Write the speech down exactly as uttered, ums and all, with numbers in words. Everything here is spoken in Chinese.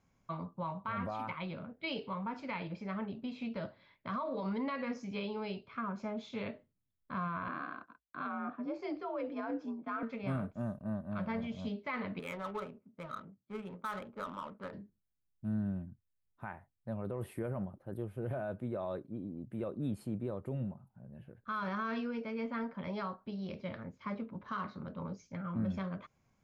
网网吧去打游，对，网吧去打游戏，然后你必须的。然后我们那段时间，因为他好像是啊啊、好像是座位比较紧张这个样子，嗯嗯嗯，啊，他就去占了别人的位置，这样就引发了一个矛盾。嗯，嗨，那会儿都是学生嘛，他就是比较义比较义气比较重嘛，那是。好，然后因为再加上可能要毕业这样子，他就不怕什么东西，然后没想到他